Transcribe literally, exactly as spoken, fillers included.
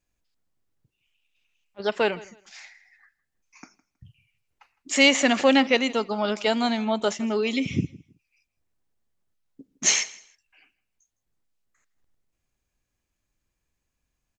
Ya fueron. Sí, se nos fue un angelito, como los que andan en moto haciendo Willy.